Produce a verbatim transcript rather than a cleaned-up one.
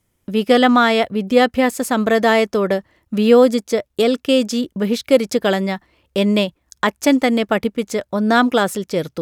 വികലമായ വിദ്യാഭ്യാസ സമ്പ്രദായത്തോട് വിയോജിച്ച് L K G ബഹിഷ്കരിച്ചു കളഞ്ഞ എന്നെ അച്ഛൻ തന്നെ പഠിപ്പിച്ച് ഒന്നാം ക്ലാസ്സിൽ ചേർത്തു